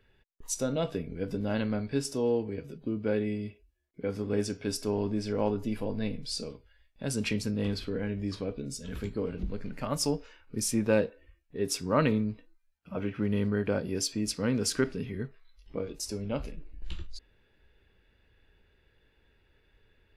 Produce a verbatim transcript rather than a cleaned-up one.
it's done nothing. We have the nine millimeter pistol, we have the Blue Betty, we have the laser pistol. These are all the default names, so it hasn't changed the names for any of these weapons. And if we go ahead and look in the console, we see that it's running object renamer.esp, it's running the script in here, but it's doing nothing.